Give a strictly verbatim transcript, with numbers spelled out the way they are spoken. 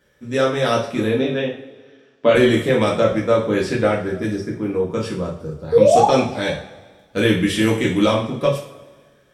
विद्या में आज की रहने नहीं, पढ़े लिखे माता पिता को ऐसे डांट देते जैसे कोई नौकर से बात करता है। हम स्वतंत्र हैं, अरे विषयों के गुलाम तो कब